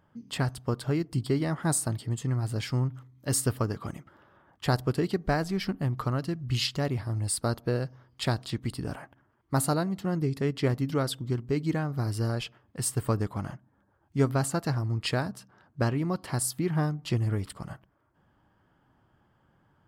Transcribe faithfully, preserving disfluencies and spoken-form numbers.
چت بات های دیگه هم هستن که میتونیم ازشون استفاده کنیم. چت بات هایی که بعضیشون امکانات بیشتری هم نسبت به چت جی پی تی دارن. مثلا میتونن دیتای جدید رو از گوگل بگیرن و ازش استفاده کنن، یا وسط همون چت برای ما تصویر هم جنریت کنن.